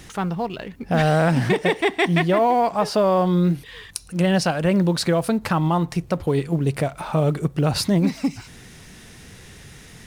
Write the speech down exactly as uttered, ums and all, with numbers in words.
fortfarande håller. Uh, ja, alltså... Grejen är så här, regnbågsgrafen kan man titta på i olika hög upplösning.